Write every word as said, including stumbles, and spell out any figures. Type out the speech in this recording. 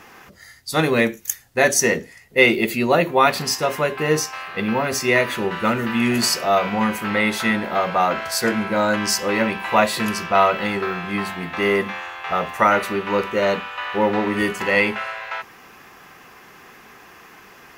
So anyway, that's it. Hey, if you like watching stuff like this and you want to see actual gun reviews, uh, more information about certain guns, or you have any questions about any of the reviews we did, uh, products we've looked at, or what we did today,